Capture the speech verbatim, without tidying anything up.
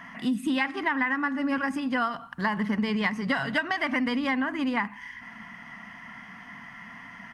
Y si alguien hablara mal de mí o algo así, yo la defendería. Yo, yo me defendería, ¿no? Diría...